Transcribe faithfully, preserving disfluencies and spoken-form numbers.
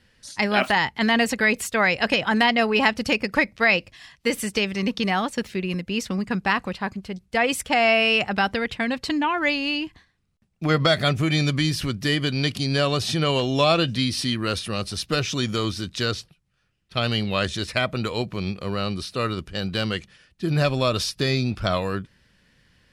I love Absolutely. that. And that is a great story. Okay, on that note, we have to take a quick break. This is David and Nikki Nellis with Foodie and the Beast. When we come back, we're talking to Daisuke about the return of Tonari. We're back on Foodie and the Beast with David and Nikki Nellis. You know, a lot of D C restaurants, especially those that just, timing-wise, just happened to open around the start of the pandemic, didn't have a lot of staying power.